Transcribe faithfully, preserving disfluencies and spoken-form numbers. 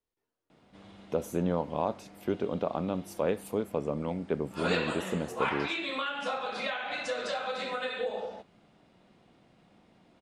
Das Seniorat führte unter anderem zwei Vollversammlungen der Bewohner jedes Semester durch.